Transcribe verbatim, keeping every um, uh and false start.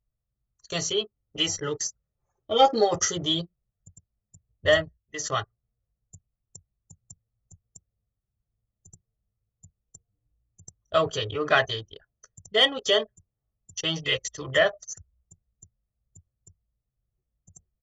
You can see this looks a lot more three D than this one. Okay, you got the idea. Then we can change the extrude depth.